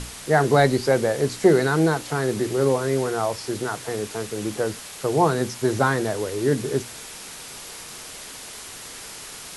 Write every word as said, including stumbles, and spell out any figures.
Yeah, I'm glad you said that. It's true. And I'm not trying to belittle anyone else who's not paying attention, because for one, it's designed that way. You're, it's,